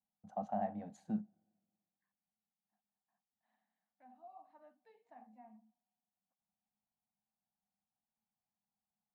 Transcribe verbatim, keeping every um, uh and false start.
早餐还没有吃。然后他的队长讲，